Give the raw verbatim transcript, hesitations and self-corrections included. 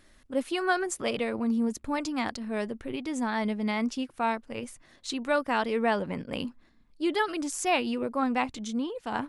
But a few moments later, when he was pointing out to her the pretty design of an antique fireplace, she broke out irrelevantly. "You don't mean to say you were going back to Geneva?"